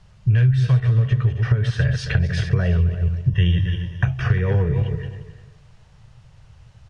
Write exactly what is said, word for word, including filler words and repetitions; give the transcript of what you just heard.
No psychological process can explain the a priori